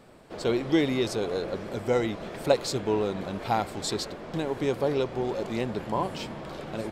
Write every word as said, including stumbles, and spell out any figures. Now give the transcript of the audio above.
So it really is a, a, a very flexible and, and powerful system. And it will be available at the end of March. And it